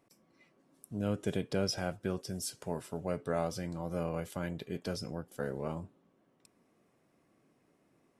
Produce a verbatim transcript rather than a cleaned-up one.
Note that it does have built-in support for web browsing, although I find it doesn't work very well.